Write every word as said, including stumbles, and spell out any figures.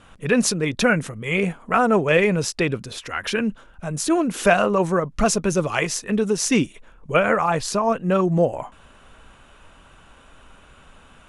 It instantly turned from me, ran away in a state of distraction, and soon fell over a precipice of ice into the sea, where I saw it no more.